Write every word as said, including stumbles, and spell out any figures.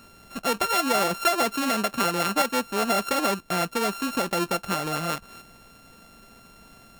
呃，当然有生活机能的考量，或者符合生活呃这个需求的一个考量啊。